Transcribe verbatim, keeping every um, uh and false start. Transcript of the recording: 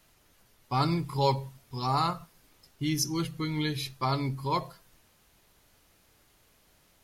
Ban Krok Phra hieß ursprünglich Ban Krok.